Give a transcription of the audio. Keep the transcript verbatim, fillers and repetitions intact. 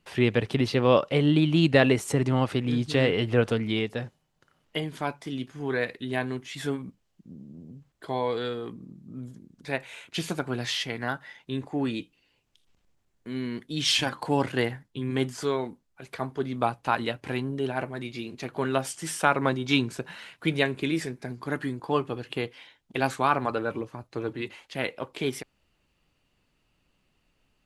Free perché dicevo è lì lì dall'essere di nuovo felice Mhm. e glielo togliete. E infatti lì pure li hanno ucciso. mm, co- eh, cioè, c'è stata quella scena in cui mm, Isha corre in mezzo al campo di battaglia, prende l'arma di Jinx, cioè con la stessa arma di Jinx. Quindi anche lì sente ancora più in colpa perché è la sua arma ad averlo fatto, capi? Cioè, ok,